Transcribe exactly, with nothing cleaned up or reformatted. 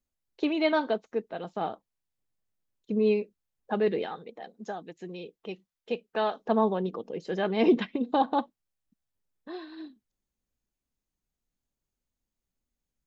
君でなんか作ったらさ、君食べるやんみたいな。じゃあ別にけ結果卵にこと一緒じゃねみたいな。